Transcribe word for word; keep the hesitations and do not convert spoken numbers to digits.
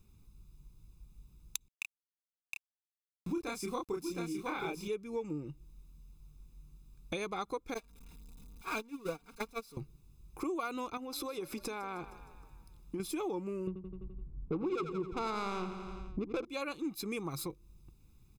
Buta si hɔ pɔtii a adeɛ bi wɔ mu. Ɛyɛ baako pɛ a ne wura akata so. Kuruwa no ahosuo yɛ fitaa. Nsuo wɔ mu. Emu yɛ buru paa. Nipa biara ntumi ma so.